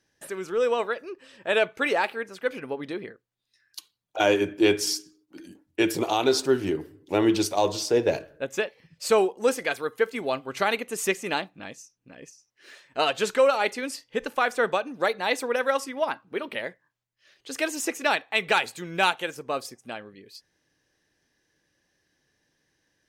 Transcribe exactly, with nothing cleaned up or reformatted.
It was really well written and a pretty accurate description of what we do here. Uh, it, it's it's an honest review. Let me just, I'll just say that. That's it. So listen, guys, we're at fifty-one. We're trying to get to sixty-nine. Nice, nice. Uh, just go to iTunes, hit the five-star button, write nice or whatever else you want. We don't care. Just get us to sixty-nine. And guys, do not get us above sixty-nine reviews.